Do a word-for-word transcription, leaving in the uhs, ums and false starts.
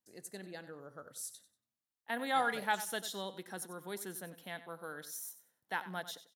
it's going to be under-rehearsed. And we already have such little, because we're voices and can't rehearse that much